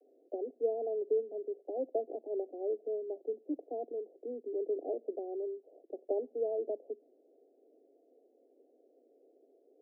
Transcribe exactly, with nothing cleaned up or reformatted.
zwanzig Jahre lang sehnt man sich weit weg auf eine Reise nach den Zugfahrten und Stügen und den Autobahnen. Das ganze Jahr über trägt